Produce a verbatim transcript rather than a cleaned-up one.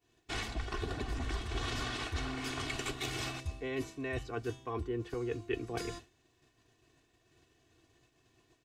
And snaps, I just bumped into him getting bitten by him.